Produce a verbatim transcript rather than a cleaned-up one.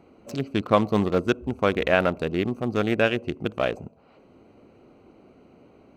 Herzlich willkommen zu unserer siebten Folge Ehrenamt erleben von Solidarität mit Waisen.